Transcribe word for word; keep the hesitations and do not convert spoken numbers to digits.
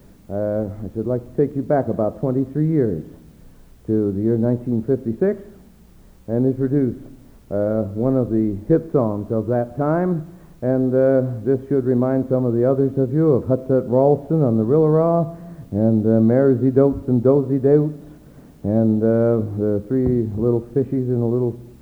Uh, I should like to take you back about twenty-three years to the year nineteen fifty-six and introduce uh, one of the hit songs of that time. And uh, this should remind some of the others of you of Hutset Ralston on the Rilla-Raw, and uh, Maresy Dotes and Dozy Dotes, and uh, the three little fishies in a little